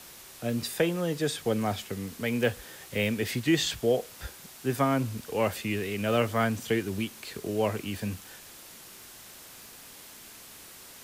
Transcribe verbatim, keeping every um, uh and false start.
And finally, just one last reminder, um, if you do swap the van, or if you use another van throughout the week, or even